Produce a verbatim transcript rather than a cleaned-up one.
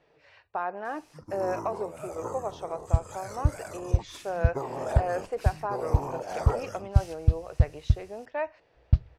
Párnát, azon kívül kovassavat tartalmaz, és szépen fájdalomztatja ki, ami nagyon jó az egészségünkre.